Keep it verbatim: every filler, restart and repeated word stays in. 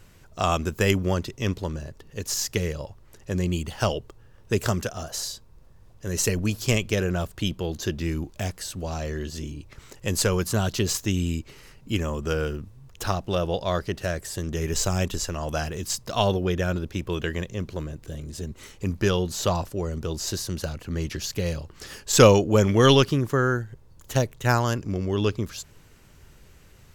um, that they want to implement at scale and they need help, they come to us. And they say, we can't get enough people to do X, Y, or Z. And so it's not just the, you know, the top level architects and data scientists and all that. It's all the way down to the people that are going to implement things and, and build software and build systems out to major scale. So when we're looking for tech talent, when we're looking for